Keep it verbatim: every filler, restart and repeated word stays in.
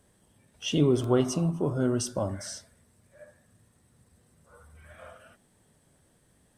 She was waiting for her response.